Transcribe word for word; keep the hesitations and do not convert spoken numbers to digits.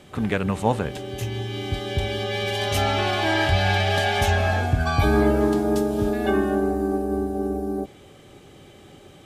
Couldn't get enough of it.